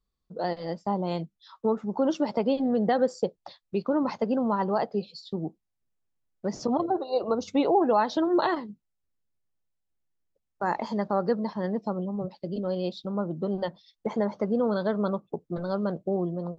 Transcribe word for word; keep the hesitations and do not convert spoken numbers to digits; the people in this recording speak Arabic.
بتبقى سهلة يعني. هما مش بيكونوش محتاجين من ده، بس بيكونوا محتاجينه مع الوقت يحسوه. بس هما ما بي... ما مش بيقولوا عشان هم أهل. فاحنا كواجبنا احنا نفهم اللي هم محتاجينه ايه، عشان هم بيدولنا اللي احنا محتاجينه من غير ما نطلب، من غير ما نقول، من